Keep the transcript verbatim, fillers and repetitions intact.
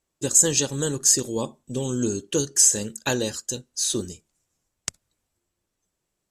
vers Saint-Germain-l'Auxerrois dont le tocsin alerte sonnait.